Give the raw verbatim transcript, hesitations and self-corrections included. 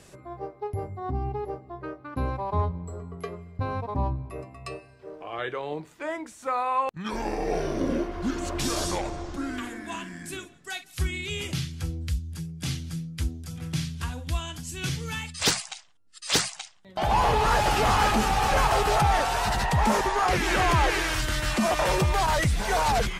I don't think so. No, this cannot be. I want to break free. I want to break. Oh my God! No way! Oh my God! Oh my God!